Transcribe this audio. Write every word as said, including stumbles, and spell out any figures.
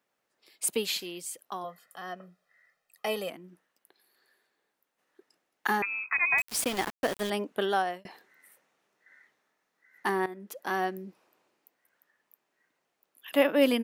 species of um, alien. Um, if you've seen it, I put the link below. And um, I don't really know